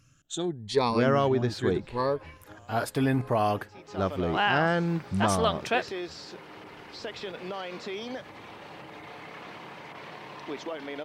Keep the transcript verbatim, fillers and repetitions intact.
So jolly. Where are we this week? Uh, still in Prague. Lovely. Wow. And that's March. A long trip. This is section nineteen, which won't mean